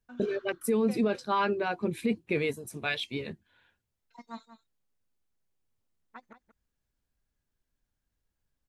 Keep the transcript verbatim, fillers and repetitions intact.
generationsübertragender Konflikt gewesen zum Beispiel.